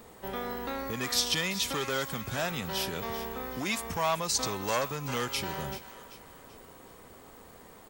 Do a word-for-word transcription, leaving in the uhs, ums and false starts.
In exchange for their companionship, we've promised to love and nurture them.